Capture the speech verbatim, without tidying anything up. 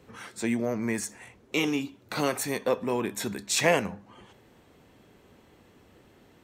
so you won't miss any content uploaded to the channel.